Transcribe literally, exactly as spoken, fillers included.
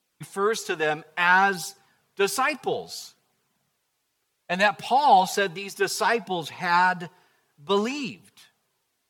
refers to them as disciples. And that Paul said these disciples had believed.